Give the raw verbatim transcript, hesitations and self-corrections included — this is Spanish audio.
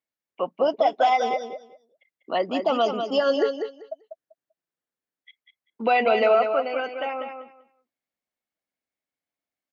Puta tal. Maldita, Maldita maldición. maldición. Bueno, bueno, le voy a poner otra.